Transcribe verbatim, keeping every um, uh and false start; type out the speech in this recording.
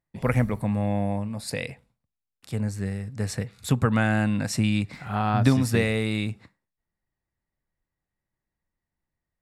Por ejemplo, como, no sé, ¿quién es de D C? Superman, así, ah, Doomsday. Sí, sí.